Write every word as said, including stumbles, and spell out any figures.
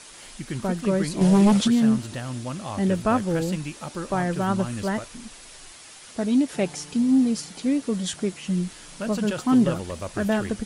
You can but quickly bring all the upper sounds down one octave by pressing the upper octave minus button. But in effect, Steen lays satirical description Let's of her conduct the about three. the